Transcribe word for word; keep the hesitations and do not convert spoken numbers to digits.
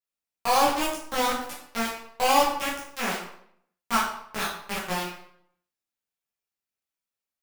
Always prompt at all times.